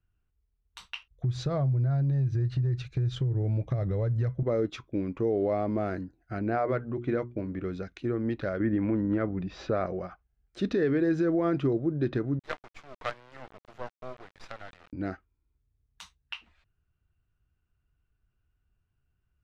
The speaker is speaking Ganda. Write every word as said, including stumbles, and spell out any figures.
Ku ssaawa munaana ez'ekiro ekikeesa olw'omukaaga wajja kubaayo kikunto ow'amaanyi anaabaddukira ku mbiro za kilomita abiri mu nnya buli ssaawa. Kiteeberezebwa nti obudde tebujja kukyuka nnyo okuva ku obwo emisana lyonna.